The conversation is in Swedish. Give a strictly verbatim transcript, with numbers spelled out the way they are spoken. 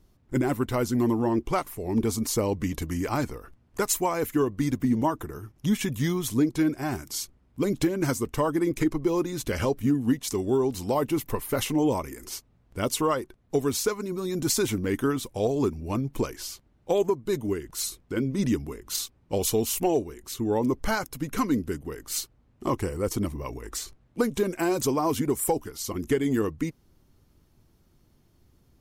And advertising on the wrong platform doesn't sell B two B either. That's why if you're a B two B marketer, you should use LinkedIn ads. LinkedIn has the targeting capabilities to help you reach the world's largest professional audience. That's right. Over seventy million decision makers all in one place. All the big wigs and medium wigs. Also small wigs who are on the path to becoming big wigs. Okay, that's enough about wigs. LinkedIn ads allows you to focus on getting your B...